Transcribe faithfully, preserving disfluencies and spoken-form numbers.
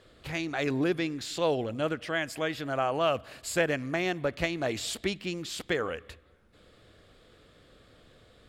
became a living soul. Another translation that I love said, and man became a speaking spirit.